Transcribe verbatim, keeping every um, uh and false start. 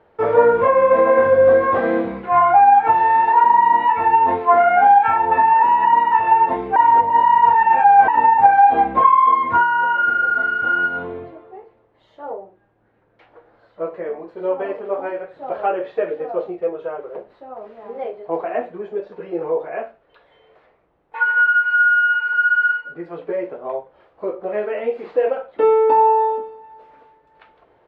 Oké, okay, moeten we nou beter nog even... We gaan even stemmen, dit was niet helemaal zuiver, hè? Zo, ja. Nee, dat... Hoge F, doe eens met z'n drie een hoge F. Dit was beter al. Goed, nog even één keer stemmen.